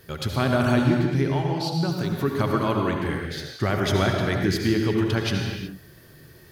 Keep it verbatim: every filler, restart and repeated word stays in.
To find out how you can pay almost nothing for covered auto repairs. Drivers who activate this vehicle protection